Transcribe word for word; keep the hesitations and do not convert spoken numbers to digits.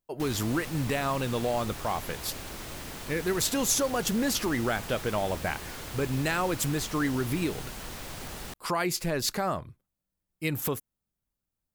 what was written down in the law and the prophets. There was still so much mystery wrapped up in all of that, but now it's mystery revealed. Christ has come in fulfillment